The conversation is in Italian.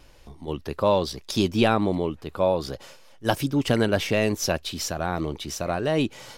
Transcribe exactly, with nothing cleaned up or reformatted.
molte cose, chiediamo molte cose. La fiducia nella scienza ci sarà, non ci sarà. Lei